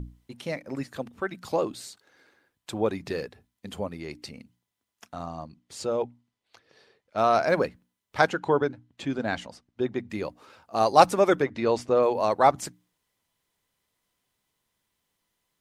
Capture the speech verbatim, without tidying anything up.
He can't at least come pretty close to what he did in twenty eighteen. Um, so uh, anyway, Patrick Corbin to the Nationals. Big, big deal. Uh, lots of other big deals, though. Uh, Robinson